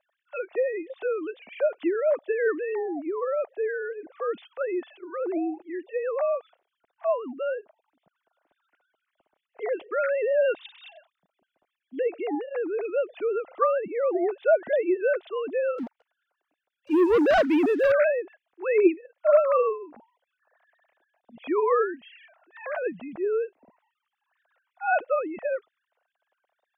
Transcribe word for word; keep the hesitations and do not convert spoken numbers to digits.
Okay, so Mister Chuck, you're up there, man. You're up there in first place, running your tail off. Oh, but here's Brian S. making a move up to the front here on the inside. Try to get that slow down. He will not beat it, alright? Wait, oh! George, how did you do it? I thought you had a